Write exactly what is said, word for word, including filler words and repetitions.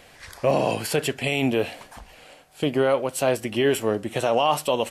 Oh, it was such a pain to figure out what size the gears were because I lost all the